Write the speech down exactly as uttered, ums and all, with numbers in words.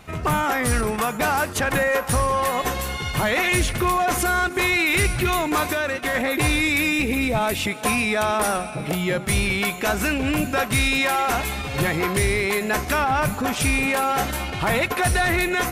पाइण वगा छॾे थो है इश्क असां बि क्यों मगर जहिड़ी ही आशिकिया हीअ बि का ज़िंदगी आ जंहिंमें न का ख़ुशी आ है कॾहिं न